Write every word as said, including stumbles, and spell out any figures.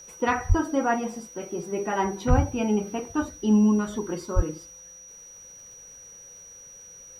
Extractos de varias especies de Kalanchoe tienen efectos inmunosupresores.